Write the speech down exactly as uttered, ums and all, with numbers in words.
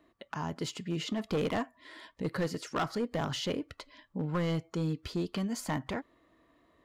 uh, distribution of data because it's roughly bell-shaped with the peak in the center.